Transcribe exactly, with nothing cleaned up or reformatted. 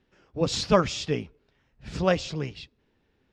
was thirsty, fleshly